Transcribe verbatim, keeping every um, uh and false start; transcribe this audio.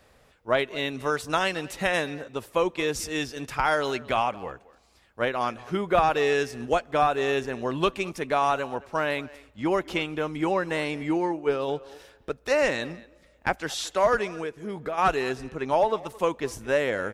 Right? In verse nine and ten, the focus is entirely Godward, right? On who God is and what God is, and we're looking to God and we're praying, your kingdom, your name, your will. But then, after starting with who God is and putting all of the focus there,